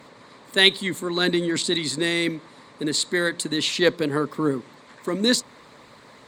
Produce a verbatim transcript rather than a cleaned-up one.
Thank you for lending your city's name and a spirit to this ship and her crew. From this